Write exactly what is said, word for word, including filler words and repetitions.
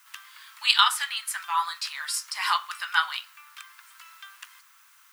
We also need some volunteers to help with the mowing.